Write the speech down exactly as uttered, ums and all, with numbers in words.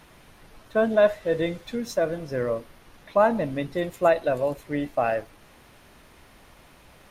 Turn left heading two seven zero, climb and maintain flight level three five.